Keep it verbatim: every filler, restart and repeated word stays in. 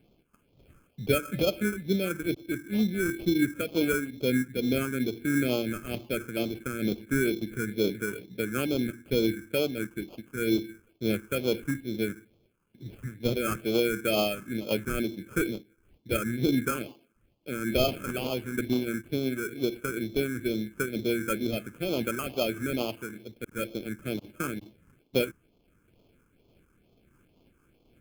Definitely, you know, it's, it's easier to separate the, the male and the female aspect of understanding the spirit because the, the, the woman carries the soul matrix because, you know, several pieces of, whether I say it, uh, you know, organic equipment that really don't. And that allows them to be in tune with, with certain things and certain abilities that you have to count on, but not guys men often possess an internal strength. But